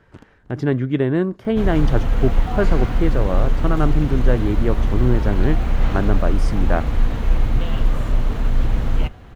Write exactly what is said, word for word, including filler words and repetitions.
지난 육 일에는 케이 나인 자주포 폭발 사고 피해자와 천안함 생존자 예비역 전우 회장을 만난 바 있습니다.